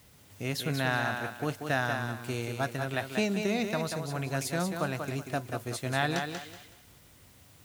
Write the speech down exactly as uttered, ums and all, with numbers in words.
Es una respuesta que va a tener la gente. Estamos en comunicación con la estilista profesional